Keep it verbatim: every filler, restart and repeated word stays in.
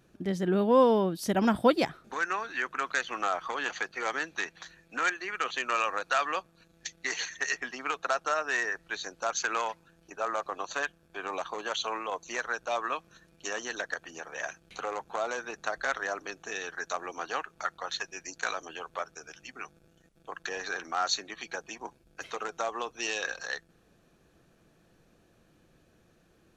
desde luego será una joya. Bueno, yo creo que es una joya, efectivamente. No el libro, sino los retablos. El libro trata de presentárselo y darlo a conocer, pero las joyas son los diez retablos que hay en la Capilla Real, entre los cuales destaca realmente el retablo mayor, al cual se dedica la mayor parte del libro, porque es el más significativo. Estos retablos de, eh,